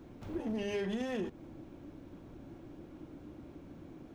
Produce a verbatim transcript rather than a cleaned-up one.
ไม่มีพี่